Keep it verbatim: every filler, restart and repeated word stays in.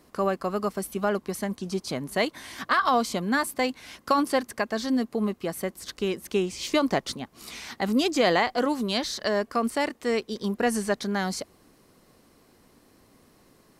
Kołajkowego Festiwalu Piosenki Dziecięcej, a o osiemnastej koncert Katarzyny Pumy Piaseckiej świątecznie. W niedzielę również koncerty i imprezy zaczynają się